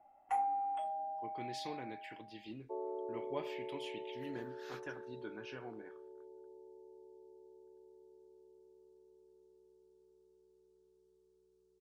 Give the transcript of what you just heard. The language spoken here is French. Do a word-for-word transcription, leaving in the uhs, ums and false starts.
Reconnaissant la nature divine, le roi fut ensuite lui-même interdit de nager en mer.